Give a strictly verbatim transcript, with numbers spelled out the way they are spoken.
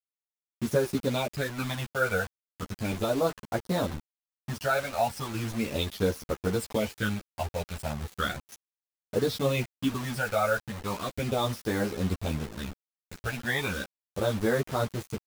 He says he cannot tighten them any further, but the times I look, I can. His driving also leaves me anxious, but for this question, I'll focus on the straps. Additionally, he believes our daughter can go up and down stairs independently. She's pretty great at it, but I'm very conscious to